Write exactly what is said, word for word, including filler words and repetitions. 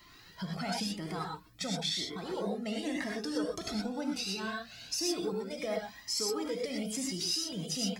很快就会得到重视，因为我们每一个人可能都有不同的问题啊，所以我们那个所谓的对于自己心理健